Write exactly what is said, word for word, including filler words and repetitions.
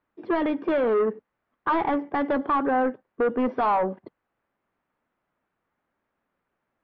twenty-two. I expect the problem will be solved.